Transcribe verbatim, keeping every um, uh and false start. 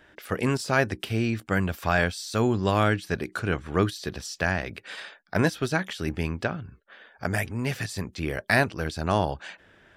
for inside the cave burned a fire so large that it could have roasted a stag, and this was actually being done. A magnificent deer, antlers and all,